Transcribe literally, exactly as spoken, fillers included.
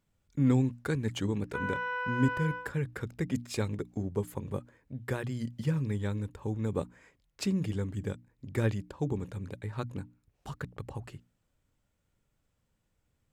ꯅꯣꯡ ꯀꯟꯅ ꯆꯨꯕ ꯃꯇꯝꯗ ꯃꯤꯇꯔ ꯈꯔꯈꯛꯇꯒꯤ ꯆꯥꯡꯗ ꯎꯕ ꯐꯪꯕ ꯒꯥꯔꯤ ꯌꯥꯡꯅ ꯌꯥꯡꯅ ꯊꯧꯅꯕ ꯆꯤꯡꯒꯤ ꯂꯝꯕꯤꯗ ꯒꯥꯔꯤ ꯊꯧꯕ ꯃꯇꯝꯗ ꯑꯩꯍꯥꯛꯅ ꯄꯥꯈꯠꯄ ꯐꯥꯎꯈꯤ ꯫